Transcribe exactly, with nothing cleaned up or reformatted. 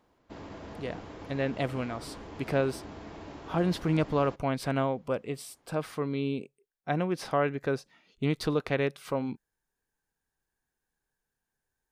Yeah, and then everyone else, because Harden's putting up a lot of points, I know, but it's tough for me. I know it's hard because you need to look at it from